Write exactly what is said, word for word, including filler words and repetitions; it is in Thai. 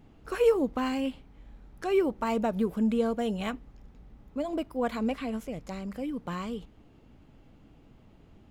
ก็อยู่ไปก็อยู่ไปแบบอยู่คนเดียวไปอย่างเงี้ยไม่ต้องไปกลัวทำให้ใครเขาเสียใจมันก็อยู่ไป